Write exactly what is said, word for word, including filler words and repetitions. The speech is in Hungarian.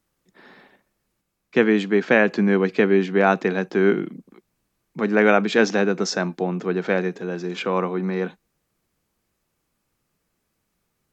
kevésbé feltűnő, vagy kevésbé átélhető, vagy legalábbis ez lehetett a szempont, vagy a feltételezés arra, hogy miért